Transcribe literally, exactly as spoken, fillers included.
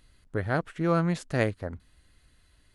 Perhaps you are mistaken.